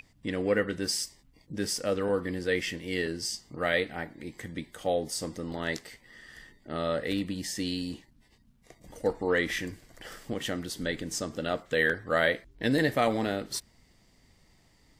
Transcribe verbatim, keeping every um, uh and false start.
you know, whatever this this other organization is, right? I, it could be called something like uh, A B C Corporation, which I'm just making something up there, right? And then if I want to